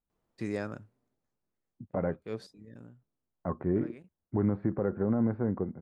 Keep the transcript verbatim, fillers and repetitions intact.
Obsidiana. ¿Por Para, qué obsidiana? ok. ¿Para qué? Bueno, sí, para crear una mesa de, encon-